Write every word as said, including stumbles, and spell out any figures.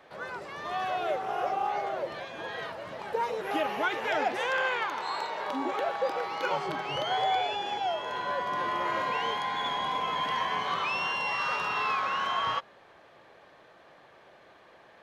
Get him right there. Yeah!